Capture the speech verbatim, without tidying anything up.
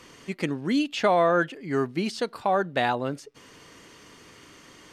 You can recharge your Visa card balance